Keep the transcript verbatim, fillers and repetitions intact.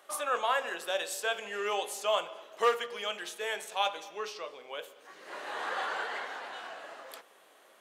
Constant reminders that his seven-year-old son perfectly understands topics we're struggling with.